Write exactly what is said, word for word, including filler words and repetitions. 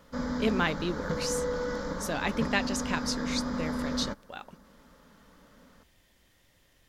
it might be worse. So I think that just captures their friendship well.